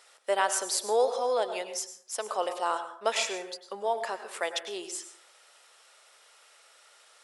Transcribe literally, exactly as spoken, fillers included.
Then add some small whole onions, some cauliflower, mushrooms and one cup of French peas.